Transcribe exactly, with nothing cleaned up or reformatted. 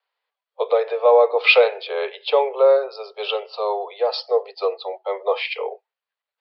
Odnajdywała go wszędzie i ciągle ze zwierzęcą, jasno widzącą pewnością.